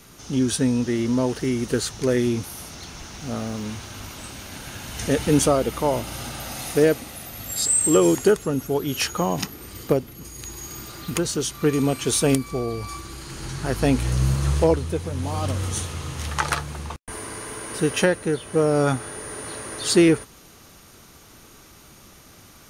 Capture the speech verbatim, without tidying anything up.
using the multi-display um, inside the car. They're a little different for each car, but this is pretty much the same for, I think, all the different models. To check if, uh, see if